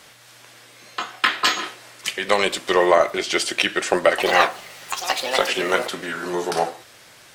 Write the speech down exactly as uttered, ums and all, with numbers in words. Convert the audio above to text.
You don't need to put a lot, it's just to keep it from backing out. It's actually meant to be removable.